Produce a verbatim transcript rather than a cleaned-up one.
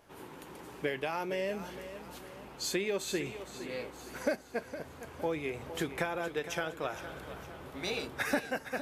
Verdad, ¿sí o sí? Yes. Oye, tu cara de chancla. Me?